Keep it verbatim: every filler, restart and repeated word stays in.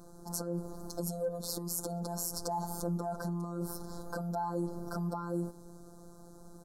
As you rummage through skin dust, death and broken love, come by, come by.